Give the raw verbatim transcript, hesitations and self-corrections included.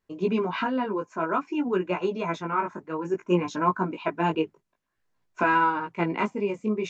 جيبي محلل واتصرفي وارجعي لي عشان اعرف اتجوزك تاني، عشان هو كان بيحبها جدا. فكان آسر ياسين